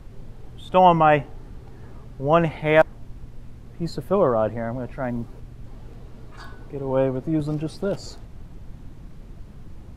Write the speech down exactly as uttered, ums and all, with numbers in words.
Still on my one half piece of filler rod here. I'm going to try and get away with using just this.